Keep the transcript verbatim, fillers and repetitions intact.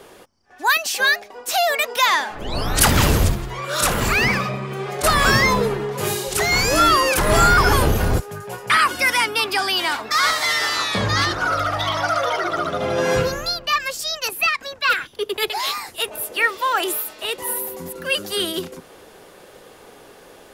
One shrunk, two to go. Whoa! Whoa! Whoa! After them, Ninjalino! We need that machine to zap me back. It's your voice. It's squeaky.